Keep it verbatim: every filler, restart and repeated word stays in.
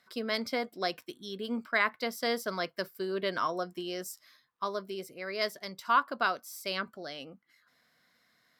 documented, like the eating practices and like the food and all of these, all of these areas, and talk about sampling.